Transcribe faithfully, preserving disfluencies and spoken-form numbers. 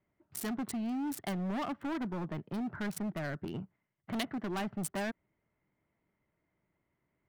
Simple to use and more affordable than in-person therapy. Connect with a licensed therapist